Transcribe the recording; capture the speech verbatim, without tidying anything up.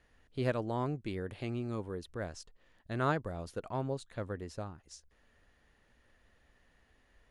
He had a long beard hanging over his breast, and eyebrows that almost covered his eyes.